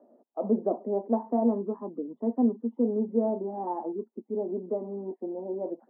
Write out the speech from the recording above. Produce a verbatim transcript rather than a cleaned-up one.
آه بالضبط، هي سلاح فعلًا ذو حدين، شايفة إن السوشيال ميديا ليها عيوب كتيرة جدًا في إن هي بتخ